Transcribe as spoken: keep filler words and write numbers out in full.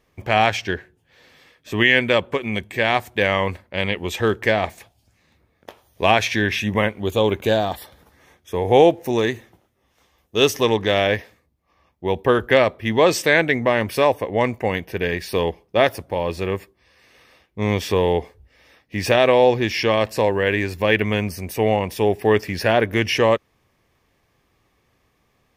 pasture. So we ended up putting the calf down, and it was her calf. Last year she went without a calf. So hopefully this little guy will perk up. He was standing by himself at one point today, so that's a positive. Uh, so he's had all his shots already, his vitamins and so on and so forth. He's had a good shot.